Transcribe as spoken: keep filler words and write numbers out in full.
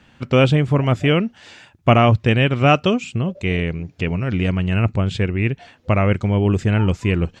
toda esa información para obtener datos, ¿no? Que, que bueno, el día de mañana nos puedan servir para ver cómo evolucionan los cielos.